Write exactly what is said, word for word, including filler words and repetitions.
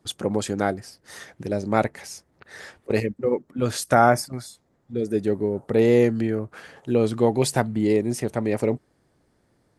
los promocionales de las marcas. Por ejemplo, los tazos, los de Yogo Premio, los gogos también, en cierta medida fueron.